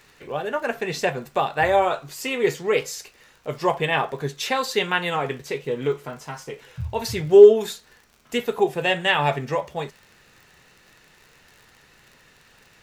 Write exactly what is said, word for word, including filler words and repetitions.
Right, they're not going to finish seventh, but they are at serious risk of dropping out because Chelsea and Man United in particular look fantastic. Obviously, Wolves, difficult for them now having dropped points.